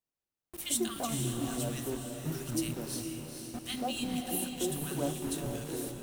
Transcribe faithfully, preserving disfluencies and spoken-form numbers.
If you start your years with greetings, then being the first to welcome to earth,